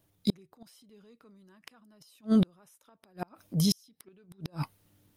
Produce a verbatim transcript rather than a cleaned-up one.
Il est considéré comme une incarnation de Rastrapala, disciple de Bouddha.